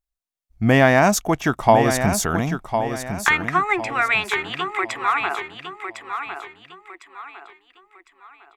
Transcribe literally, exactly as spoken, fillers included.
May I ask what your call is concerning? Your call is concerning? I'm calling to arrange a meeting for tomorrow.